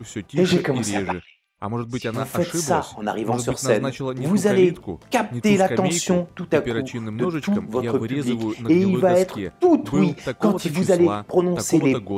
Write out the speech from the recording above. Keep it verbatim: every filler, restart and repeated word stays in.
все тише и реже. А может быть, она ошиблась? Может быть, назначила не ту калитку, не ту скамейку, и перочинным ножичком я вырезываю на гнилой доске. Был такого-то числа, такого-то года.